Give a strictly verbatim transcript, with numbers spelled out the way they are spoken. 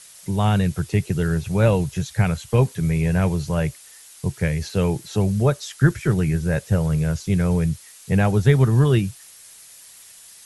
line in particular as well just kind of spoke to me, and I was like, okay, so so what scripturally is that telling us, you know? And and I was able to really